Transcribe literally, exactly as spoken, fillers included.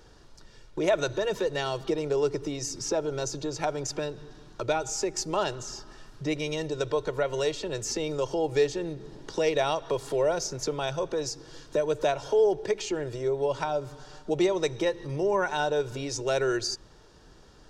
We have the benefit now of getting to look at these seven messages, having spent about six months digging into the book of Revelation and seeing the whole vision played out before us. And so my hope is that with that whole picture in view, we'll have, we'll be able to get more out of these letters